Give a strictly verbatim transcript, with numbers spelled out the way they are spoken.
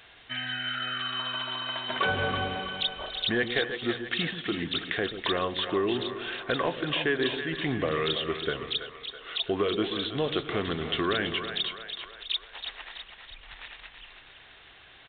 Meerkats live peacefully with Cape ground squirrels and often share their sleeping burrows with them, although this is not a permanent arrangement.